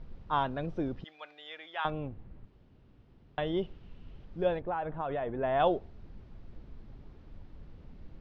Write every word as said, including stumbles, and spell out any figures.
อ่านหนังสือพิมพ์วันนี้หรือยังไอ้เรื่องนี้กลายเป็นข่าวใหญ่ไปแล้ว